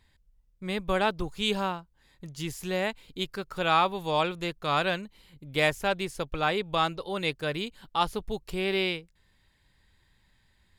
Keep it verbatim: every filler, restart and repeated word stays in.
में बड़ा दुखी हा जिसलै इक खराब वाल्व दे कारण गैसा दी सप्लाई बंद होने करी अस भुक्खे रेह्।